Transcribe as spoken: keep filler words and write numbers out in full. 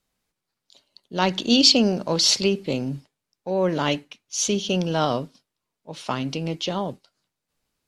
Like eating or sleeping, or like seeking love or finding a job.